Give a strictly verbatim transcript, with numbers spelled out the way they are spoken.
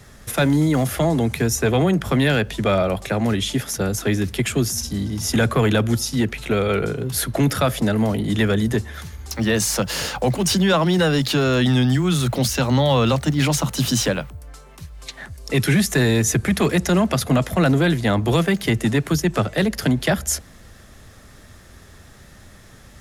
famille, enfants, donc c'est vraiment une première. Et puis bah alors clairement les chiffres ça, ça risque d'être quelque chose si, si l'accord il aboutit et puis que le, ce contrat finalement il est validé. Yes. On continue Armin avec une news concernant l'intelligence artificielle. Et tout juste c'est plutôt étonnant parce qu'on apprend la nouvelle via un brevet qui a été déposé par Electronic Arts.